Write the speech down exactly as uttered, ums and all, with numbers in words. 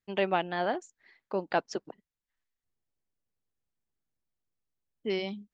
rebanadas con cápsula. Sí.